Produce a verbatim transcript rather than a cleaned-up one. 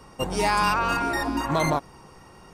Yeah. Mama.